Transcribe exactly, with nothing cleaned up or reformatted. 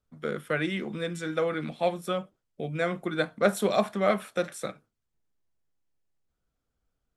فريق وبننزل دوري المحافظة وبنعمل كل ده، بس وقفت بقى في تالتة سنة.